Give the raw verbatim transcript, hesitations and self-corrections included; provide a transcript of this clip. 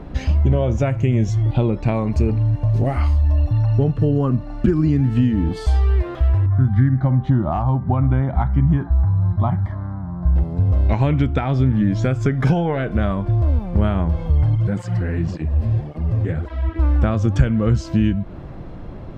You know what, Zach King is hella talented. Wow, one point one billion views. This dream come true. I hope one day I can hit like a hundred thousand views. That's a goal right now. Wow, that's crazy. Yeah, that was the ten most viewed.